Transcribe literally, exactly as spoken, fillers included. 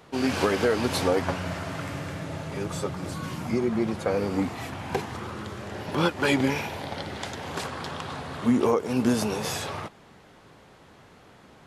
Leak right there, looks like. It looks like this itty bitty tiny leak. But baby, we are in business.